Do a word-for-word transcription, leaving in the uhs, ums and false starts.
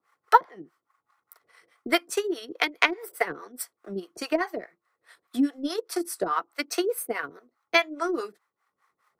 Button. The T and N sounds meet together. You need to stop the T sound and move